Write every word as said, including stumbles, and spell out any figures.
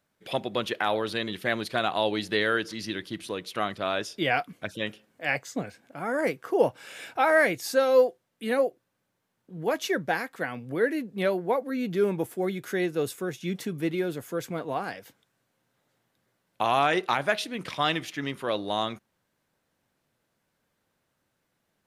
pump a bunch of hours in and your family's kind of always there, it's easy to keep like strong ties. Yeah. I think. Excellent. All right, cool. All right. So, you know, what's your background? Where did, you know, what were you doing before you created those first YouTube videos or first went live? I, I've actually been kind of streaming for a long